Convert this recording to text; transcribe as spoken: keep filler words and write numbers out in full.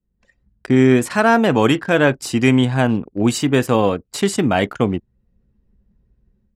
그 사람의 머리카락 지름이 한 오십에서 칠십 마이크로미